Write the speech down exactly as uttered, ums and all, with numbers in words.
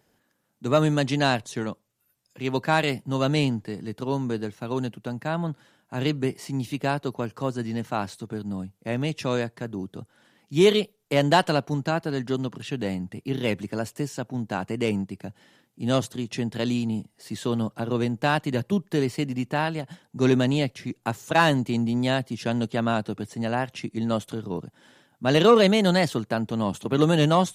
Dovevamo immaginarcelo. Rievocare nuovamente le trombe del faraone Tutankhamon avrebbe significato qualcosa di nefasto per noi, e ahimè ciò è accaduto. Ieri è andata la puntata del giorno precedente, in replica la stessa puntata, identica. I nostri centralini si sono arroventati da tutte le sedi d'Italia, golemaniaci affranti e indignati ci hanno chiamato per segnalarci il nostro errore. Ma l'errore, ahimè, non è soltanto nostro, perlomeno è nostro